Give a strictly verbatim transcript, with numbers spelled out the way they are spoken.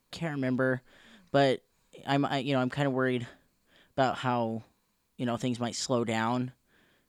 can't remember, but I'm I, you know I'm kind of worried about how you know things might slow down